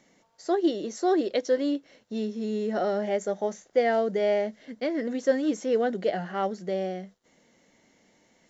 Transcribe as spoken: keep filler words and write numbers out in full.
so he so he actually he he uh, has a hostel there then recently he say he want to get a house there